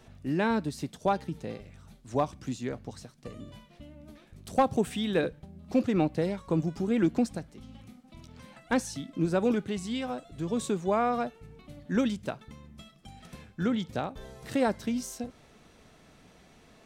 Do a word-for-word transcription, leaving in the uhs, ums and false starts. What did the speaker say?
l'un de ces trois critères, voire plusieurs pour certaines. Trois profils complémentaires, comme vous pourrez le constater. Ainsi, nous avons le plaisir de recevoir Lolita. Lolita, créatrice